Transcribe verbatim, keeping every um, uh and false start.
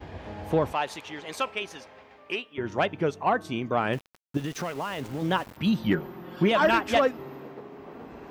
four, five, six years, in some cases, eight years, right? Because our team, Brian, the Detroit Lions, will not be here. We have our not Detroit, yet...